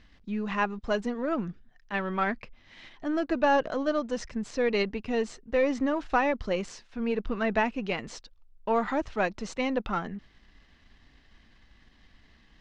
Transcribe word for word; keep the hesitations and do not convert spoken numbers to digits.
"You have a pleasant room," I remark, and look about a little disconcerted because there is no fireplace for me to put my back against, or hearthrug to stand upon.